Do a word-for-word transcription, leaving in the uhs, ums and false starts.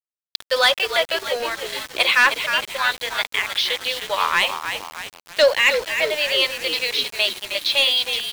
So like I said before, it has to be formed in the X should do Y. So X is going to be the institution making the change,